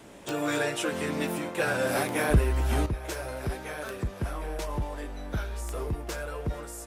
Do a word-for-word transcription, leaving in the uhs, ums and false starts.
It ain't tricking if you got it. I got it. You